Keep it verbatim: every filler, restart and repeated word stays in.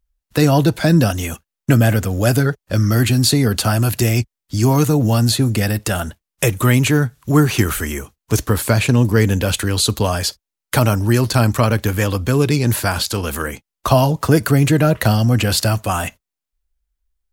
They all depend on you. No matter the weather, emergency, or time of day, you're the ones who get it done. At Grainger, we're here for you with professional-grade industrial supplies. Count on real-time product availability and fast delivery. Call, click Grainger dot com, or just stop by.